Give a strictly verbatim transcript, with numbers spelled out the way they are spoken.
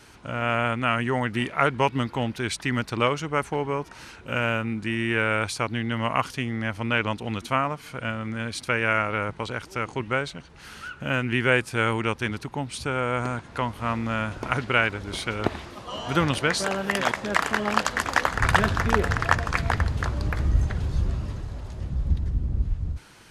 Uh, nou, een jongen die uit Badmen komt is Timo Teloze bijvoorbeeld. Uh, die uh, staat nu nummer achttien van Nederland onder twaalf en is twee jaar uh, pas echt uh, goed bezig. En wie weet uh, hoe dat in de toekomst uh, kan gaan uh, uitbreiden. Dus uh, we doen ons best.